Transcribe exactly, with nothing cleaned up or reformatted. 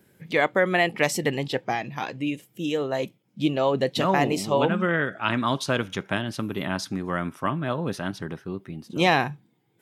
You're a permanent resident in Japan. How do you feel like you know that Japan no, is home? Whenever I'm outside of Japan and somebody asks me where I'm from, I always answer the Philippines. Though. Yeah.